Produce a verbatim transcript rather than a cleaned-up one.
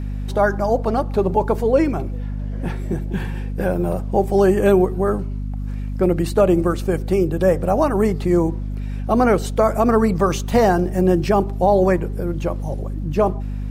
starting to open up to the book of Philemon. and uh, hopefully uh, we're going to be studying verse fifteen today. But I want to read to you, I'm going to start, I'm going to read verse ten and then jump all the way to, uh, jump all the way, jump